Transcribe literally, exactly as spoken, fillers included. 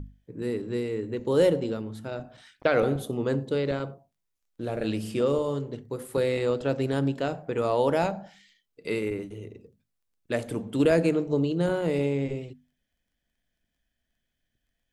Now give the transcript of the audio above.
de, de, de poder, digamos. O sea, claro, en su momento era la religión, después fue otras dinámicas, pero ahora eh, la estructura que nos domina es